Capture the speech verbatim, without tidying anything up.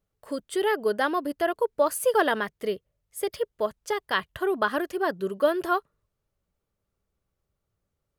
ଖୁଚୁରା ଗୋଦାମ ଭିତରକୁ ପଶିଗଲା ମାତ୍ରେ, ସେଠି ପଚା କାଠରୁ ବାହାରୁଥିବା ଦୁର୍ଗନ୍ଧ!